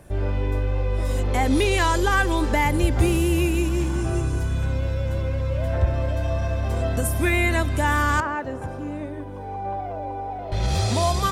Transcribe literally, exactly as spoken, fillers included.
Ẹ̀mí Ọlọ́run bẹ níbí. The Spirit of God is here.